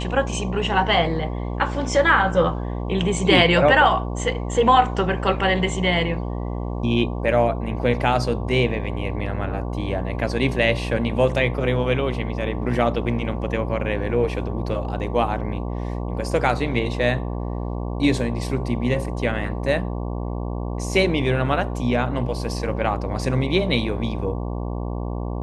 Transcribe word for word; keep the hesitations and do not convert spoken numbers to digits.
però ti si brucia la pelle. Ha funzionato il desiderio, sì, però, però se, sei morto per colpa del desiderio. Sì, però in quel caso deve venirmi una malattia. Nel caso di Flash, ogni volta che correvo veloce mi sarei bruciato, quindi non potevo correre veloce, ho dovuto adeguarmi. In questo caso invece io sono indistruttibile effettivamente. Se mi viene una malattia non posso essere operato, ma se non mi viene io vivo.